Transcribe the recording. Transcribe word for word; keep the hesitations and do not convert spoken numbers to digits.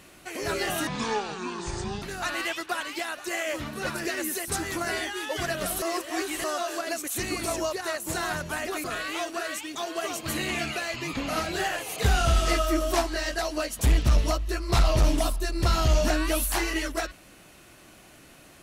Now listen, I need everybody out there. If you got a central plan or whatever song we get up, let me see you blow up that sign, baby. Always, always ten, baby. Uh, let's go. If you from that always ten, throw up them all, throw up them all. Rep your city, rep.